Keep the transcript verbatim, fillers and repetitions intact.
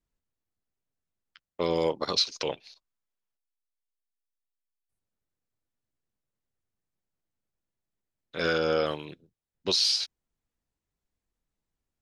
اه، بهاء سلطان. آم، بص.